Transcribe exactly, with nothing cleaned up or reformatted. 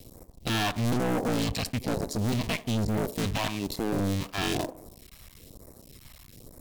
uh, more, or just because it's a little bit easier for them to uh,